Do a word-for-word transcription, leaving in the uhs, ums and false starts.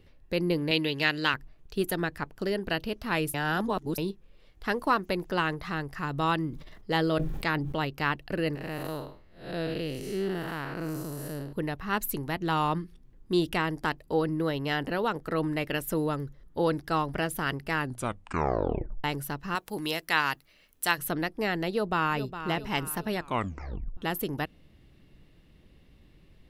เป็นหนึ่งในหน่วยงานหลักที่จะมาขับเคลื่อนประเทศไทยน้ำว่าบุญทั้งความเป็นกลางทางคาร์บอนและลดการปล่อยก๊าซเรือนคุณภาพสิ่งแวดล้อมมีการตัดโอนหน่วยงานระหว่างกรมในกระทรวงโอนกองประสานการจัดการแปลงสภาพภูมิอากาศจากสำนักงานนโยบายและแผนทรัพยากรและสิ่งแวด